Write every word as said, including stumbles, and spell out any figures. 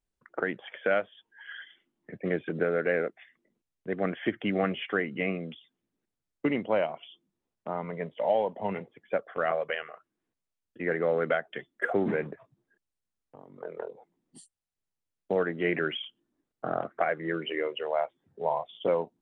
great success. I think I said the other day that they've won fifty-one straight games, including playoffs, um, against all opponents except for Alabama. You got to go all the way back to COVID um, and the Florida Gators uh, five years ago was their last loss. So